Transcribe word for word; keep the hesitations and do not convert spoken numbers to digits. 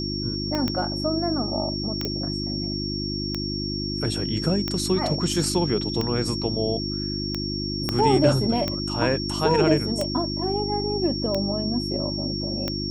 なんかそんなのも持ってきましたね。じゃあ意外とそういう特殊装備を整えずとも、はい、グリーンランドには耐え、耐えられるんですね。あ、耐えられると思いますよ、本当に。